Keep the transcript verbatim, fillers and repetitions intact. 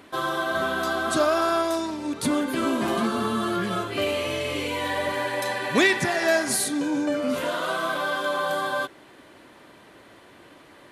Mwite Yesu.